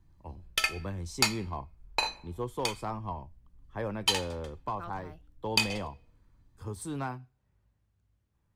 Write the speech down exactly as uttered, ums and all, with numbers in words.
哦，我们很幸运哈、哦，你说受伤哈、哦，还有那个爆胎都没有，可是呢，